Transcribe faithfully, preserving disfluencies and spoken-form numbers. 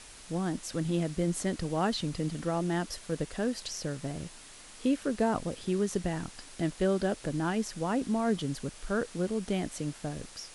Once, when he had been sent to Washington to draw maps for the Coast Survey, he forgot what he was about and filled up the nice white margins with pert little dancing folks.